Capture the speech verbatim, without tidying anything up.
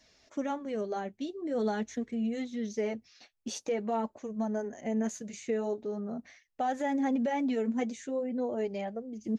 kuramıyorlar, bilmiyorlar çünkü yüz yüze işte bağ kurmanın e, nasıl bir şey olduğunu. Bazen hani ben diyorum hadi şu oyunu oynayalım bizim